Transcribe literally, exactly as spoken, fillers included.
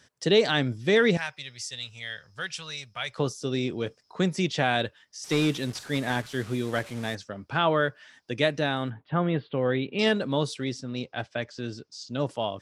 Today, I'm very happy to be sitting here virtually, bi-coastally with Quincy Chad, stage and screen actor who you'll recognize from Power, The Get Down, Tell Me a Story, and most recently, F X's Snowfall.